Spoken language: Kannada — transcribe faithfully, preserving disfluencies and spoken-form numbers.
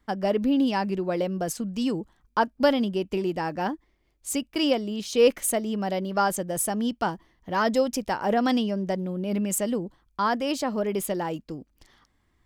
ಗರ್ಭಿಣಿಯಾಗಿರುವಳೆಂಬ ಸುದ್ದಿಯು ಅಕ್ಬರನಿಗೆ ತಿಳಿದಾಗ, ಸಿಕ್ರಿಯಲ್ಲಿ ಶೇಖ್ ಸಲೀಮರ ನಿವಾಸದ ಸಮೀಪ ರಾಜೋಚಿತ ಅರಮನೆಯೊಂದನ್ನು ನಿರ್ಮಿಸಲು ಆದೇಶ ಹೊರಡಿಸಲಾಯಿತು.